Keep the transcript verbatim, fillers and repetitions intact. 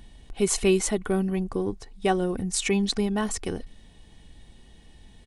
His face had grown wrinkled, yellow, and strangely emasculate.